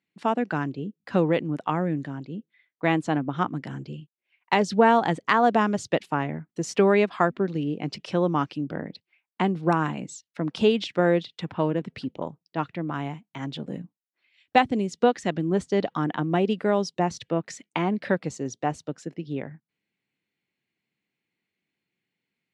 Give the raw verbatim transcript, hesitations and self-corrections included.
Father Gandhi, co-written with Arun Gandhi, grandson of Mahatma Gandhi, as well as Alabama Spitfire, the story of Harper Lee and To Kill a Mockingbird, and Rise, From Caged Bird to Poet of the People, Doctor Maya Angelou. Bethany's books have been listed on A Mighty Girl's Best Books and Kirkus's Best Books of the Year.